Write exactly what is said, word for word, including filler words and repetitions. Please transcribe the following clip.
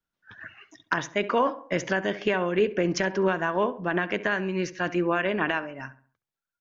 Hasteko, estrategia hori pentsatua dago banaketa administratiboaren arabera.